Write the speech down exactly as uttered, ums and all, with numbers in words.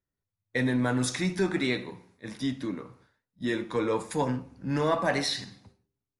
En el manuscrito griego, el título y el colofón no aparecen.